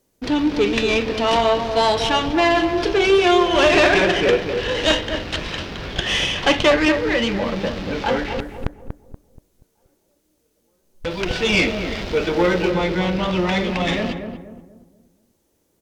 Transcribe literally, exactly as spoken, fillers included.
Come to me, a tall, false young man, to be aware. I can't remember anymore of it. I would sing it, but the words of my grandmother rang in my head.